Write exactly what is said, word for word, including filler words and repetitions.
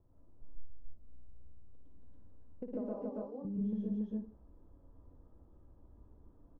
Это он ниже.